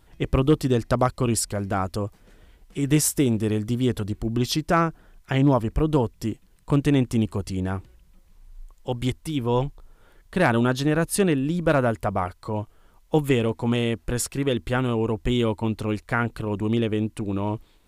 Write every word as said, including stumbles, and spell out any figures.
e prodotti del tabacco riscaldato ed estendere il divieto di pubblicità ai nuovi prodotti contenenti nicotina. Obiettivo? Creare una generazione libera dal tabacco, ovvero, come prescrive il Piano Europeo contro il Cancro duemilaventuno,